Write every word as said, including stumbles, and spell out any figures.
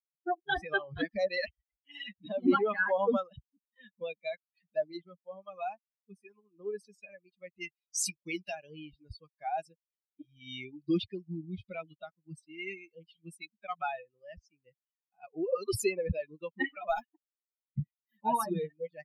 sei lá, um jacaré. Da um mesma macaco. forma lá, um macaco, da mesma forma lá, você não, não necessariamente vai ter cinquenta aranhas na sua casa e dois cangurus pra lutar com você antes de você ir pro trabalho. Não é assim, né? Eu não sei, na verdade, não dou fogo pra lá. A Olha, sua irmã já